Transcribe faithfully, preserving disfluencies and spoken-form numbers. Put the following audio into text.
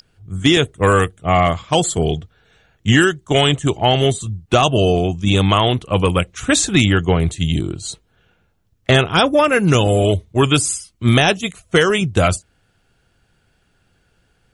vehicle or uh, household, you're going to almost double the amount of electricity you're going to use. And I want to know where this magic fairy dust